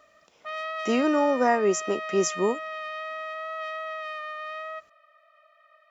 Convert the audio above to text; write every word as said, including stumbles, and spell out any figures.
Do you know where is Makepeace Road?